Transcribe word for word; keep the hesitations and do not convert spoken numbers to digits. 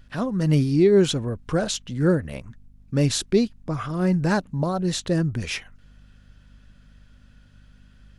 How many years of repressed yearning may speak behind that modest ambition?